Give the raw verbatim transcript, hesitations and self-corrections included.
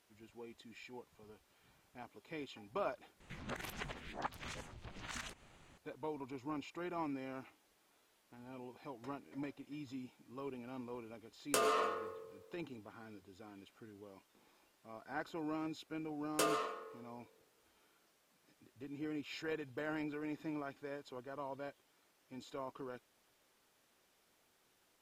They're just way too short for the application. But that bolt will just run straight on there, and that'll help run, make it easy loading and unloading. I could see the, the thinking behind the design is pretty well. Uh, axle runs, spindle runs, you know. Didn't hear any shredded bearings or anything like that, so I got all that installed correct.